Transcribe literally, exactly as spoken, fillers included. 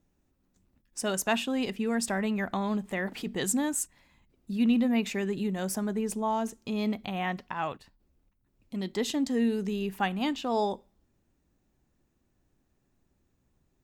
So especially if you are starting your own therapy business, you need to make sure that you know some of these laws in and out. In addition to the financial